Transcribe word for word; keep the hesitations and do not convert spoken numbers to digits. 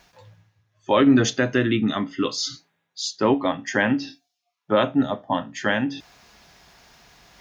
Folgende Städte liegen am Fluss: Stoke-on-Trent, Burton-upon-Trent,